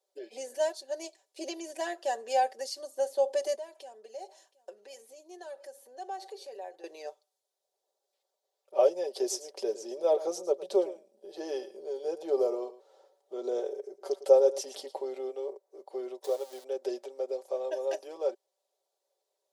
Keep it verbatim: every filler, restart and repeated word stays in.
Bizler hani film izlerken bir arkadaşımızla sohbet ederken bile bir zihnin arkasında başka şeyler dönüyor. Aynen, kesinlikle. Zihnin arkasında bir ton şey, ne diyorlar o, böyle kırk tane tilki kuyruğunu kuyruklarını birbirine değdirmeden falan falan diyorlar.